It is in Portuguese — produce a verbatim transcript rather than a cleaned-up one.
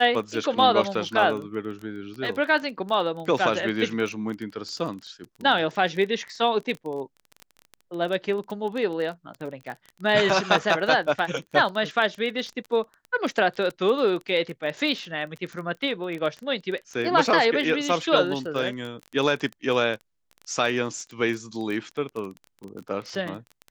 Para dizeres que não gostas um nada de ver os vídeos dele. É, por acaso incomoda-me um bocado. Ele faz é, vídeos tipo... mesmo muito interessantes. Tipo... Não, ele faz vídeos que são, tipo... Leva aquilo como Bíblia. Não, estou a brincar. Mas, mas é verdade. Faz... Não, mas faz vídeos, tipo... A mostrar tudo, o que é, tipo, é fixe, né? É muito informativo e gosto muito. E, sim, e lá está, eu vejo vídeos todos. Ele, tem, ele é, tipo... Ele é science-based lifter. Sim. Não é?